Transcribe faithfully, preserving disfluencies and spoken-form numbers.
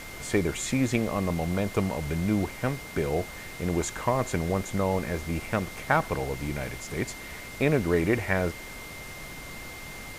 say they're seizing on the momentum of the new hemp bill in Wisconsin, once known as the hemp capital of the United States. Integrated has